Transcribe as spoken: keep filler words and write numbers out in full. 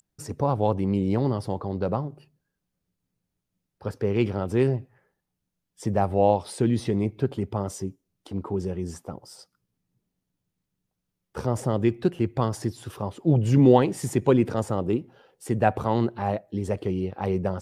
c'est pas avoir des millions dans son compte de banque. Prospérer, grandir, c'est d'avoir solutionné toutes les pensées qui me causaient résistance. Transcender toutes les pensées de souffrance, ou du moins, si ce n'est pas les transcender, c'est d'apprendre à les accueillir, à les danser.